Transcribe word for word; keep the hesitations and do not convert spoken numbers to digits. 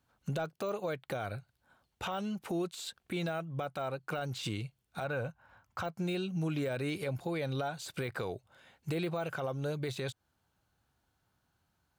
doctor अत्कार फान foods peanut butter crunchy आरो खाटनिल मुलियारि एम्फौ-एनला स्प्रेखौ डेलिभार खालामनो बेसे